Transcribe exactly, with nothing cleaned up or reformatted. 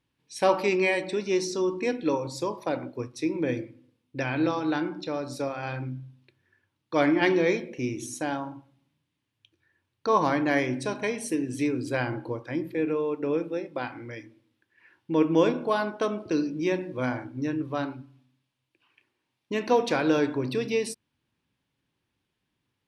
Sau khi nghe Chúa Giêsu tiết lộ số phận của chính mình, đã lo lắng cho Gioan. Còn anh ấy thì sao? Câu hỏi này cho thấy sự dịu dàng của Thánh Phêrô đối với bạn mình, một mối quan tâm tự nhiên và nhân văn. Nhưng câu trả lời của Chúa Giêsu